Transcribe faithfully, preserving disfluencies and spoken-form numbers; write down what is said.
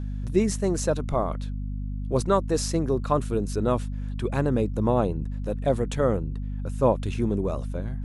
These things set apart, was not this single confidence enough to animate the mind that ever turned a thought to human welfare?